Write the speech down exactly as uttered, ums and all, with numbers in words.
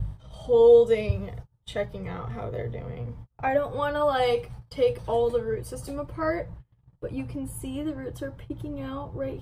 holding checking out how they're doing. I don't want to like take all the root system apart, but you can see the roots are peeking out right